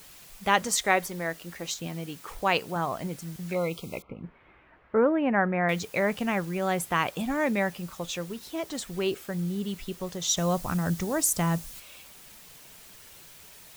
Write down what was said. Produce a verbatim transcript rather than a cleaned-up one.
That describes American Christianity quite well, and it's very convicting. Early in our marriage, Eric and I realized that in our American culture, we can't just wait for needy people to show up on our doorstep.